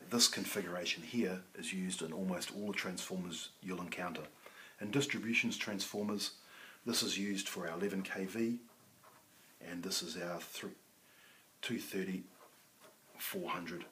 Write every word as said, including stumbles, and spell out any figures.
This configuration here is used in almost all the transformers you'll encounter. In distributions transformers, this is used for our eleven K V, and this is our two thirty four hundred